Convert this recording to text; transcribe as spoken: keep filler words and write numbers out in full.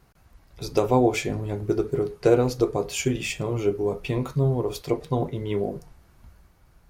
"Zdawało się, jakby dopiero teraz dopatrzyli się, że była piękną, roztropną i miłą."